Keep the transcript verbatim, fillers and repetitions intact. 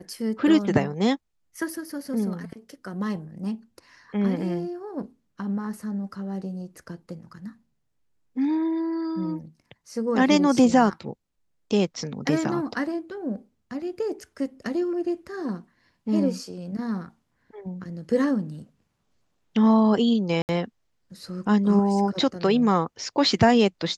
中フルーツだよ東の、ね。そうそうそうそうそう、あうん。れ結構甘いもんね。あうんうん。れを甘さの代わりに使ってんのかな。うーん。うん。すごいヘルあれのデシーな。ザート。デーツのあれの、デザート。あれの、あれで作っ、あれを入れたヘルうん。シーな、うん。あの、ブラウニああ、いいね。ー。すっあごい美味しのーちょっかったのよ。と今、少しダイエットし